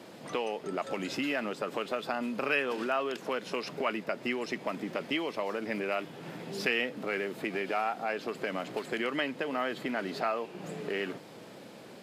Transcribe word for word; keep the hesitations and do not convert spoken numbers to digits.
La policía, nuestras fuerzas han redoblado esfuerzos cualitativos y cuantitativos. Ahora el general se referirá a esos temas. Posteriormente, una vez finalizado el